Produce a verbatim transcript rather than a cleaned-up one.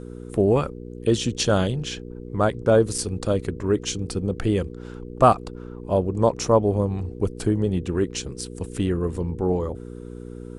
four. As you change, make Davison take a direction to Nepean, but I would not trouble him with too many directions, for fear of embroil.